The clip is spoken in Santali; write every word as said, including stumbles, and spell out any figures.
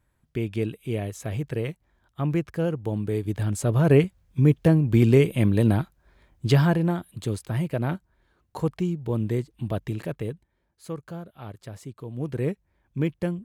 ᱯᱮᱜᱮᱞ ᱮᱭᱟᱭ ᱥᱟᱹᱦᱤᱛ ᱨᱮ ᱟᱢᱵᱮᱫᱽᱠᱚᱨ ᱵᱚᱢᱵᱮ ᱵᱤᱫᱷᱟᱱᱥᱚᱵᱷᱟ ᱨᱮ ᱢᱤᱫᱴᱟᱝ ᱵᱤᱞ ᱮ ᱮᱢ ᱞᱮᱱᱟ, ᱡᱟᱦᱟᱸ ᱨᱮᱱᱟᱜ ᱡᱚᱥ ᱛᱟᱦᱮᱸ ᱠᱟᱱᱟ ᱠᱷᱚᱛᱤ ᱵᱚᱱᱫᱮᱡ ᱵᱟᱹᱛᱤᱞ ᱠᱟᱛᱮᱫ ᱥᱚᱨᱠᱟᱨ ᱟᱨ ᱪᱟᱹᱥᱤ ᱠᱚ ᱢᱩᱫᱽᱨᱮ ᱢᱤᱫᱴᱟᱝ